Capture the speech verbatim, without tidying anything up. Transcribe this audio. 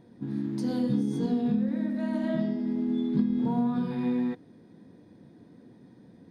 deserve it more.